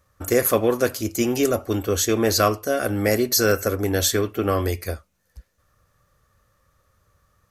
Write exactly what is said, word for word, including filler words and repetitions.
Manté a favor de qui tingui la puntuació més alta en mèrits de determinació autonòmica.